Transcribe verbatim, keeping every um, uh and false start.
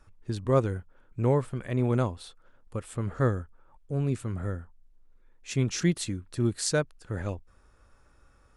his brother, nor from anyone else, but from her, only from her. She entreats you to accept her help.